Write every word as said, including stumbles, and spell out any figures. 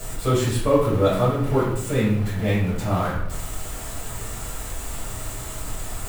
So she spoke of that unimportant thing to gain the time.